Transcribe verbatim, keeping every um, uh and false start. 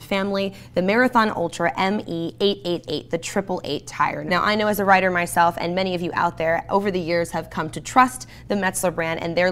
family, the Marathon Ultra M E eight eighty-eight, the triple eight tire. Now, I know as a rider myself, and many of you out there over the years have come to trust the Metzeler brand and their